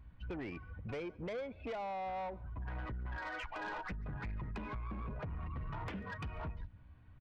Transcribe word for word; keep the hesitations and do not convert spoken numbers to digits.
three. Vape Nation!